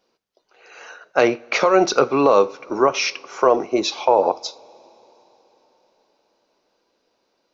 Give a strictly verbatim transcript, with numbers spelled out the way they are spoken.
A current of love rushed from his heart.